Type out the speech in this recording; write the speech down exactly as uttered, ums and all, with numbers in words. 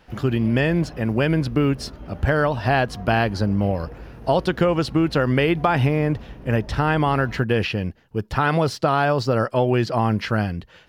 including men's and women's boots, apparel, hats, bags, and more. Altacovis boots are made by hand in a time-honored tradition with timeless styles that are always on trend.